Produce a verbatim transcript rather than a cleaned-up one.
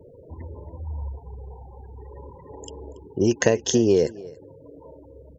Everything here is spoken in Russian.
И какие?